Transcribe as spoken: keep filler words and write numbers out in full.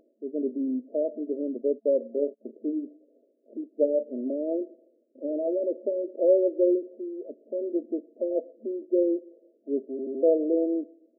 We're going to be talking to him about that book, so please keep that in mind. And I want to thank all of those who attended this past Tuesday with Lynn